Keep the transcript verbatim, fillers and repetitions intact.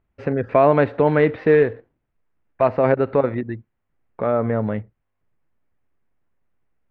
Você me fala, mas toma aí pra você passar o resto da tua vida aí com a minha mãe.